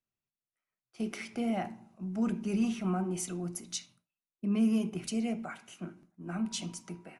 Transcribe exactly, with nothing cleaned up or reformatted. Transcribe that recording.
Тэгэхдээ бүр гэрийнхэн маань эсэргүүцэж эмээгээ дэвчээрээ бартална, нам чимддэг байв.